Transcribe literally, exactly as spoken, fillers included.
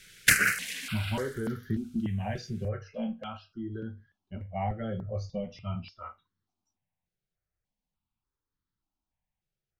Noch heute finden die meisten Deutschland-Gastspiele der Prager in Ostdeutschland statt.